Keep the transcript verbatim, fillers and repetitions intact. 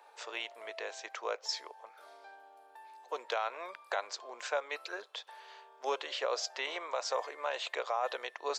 Frieden mit der Situation. Und dann, ganz unvermittelt, wurde ich aus dem, was auch immer ich gerade mit Urs